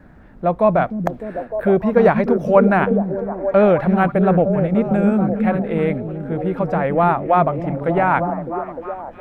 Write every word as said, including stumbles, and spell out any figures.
แล้วก็แบบคือพี่ก็อยากให้ทุกคนน่ะเออทำงานเป็นระบบกว่านี้นิดนึงแค่นั้นเองคือพี่เข้าใจว่าว่าบางทีมันก็ยาก